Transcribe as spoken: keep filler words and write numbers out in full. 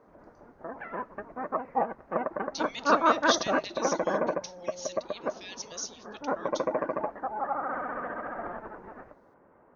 Die Mittelmeerbestände des Roten Thuns sind ebenfalls massiv bedroht.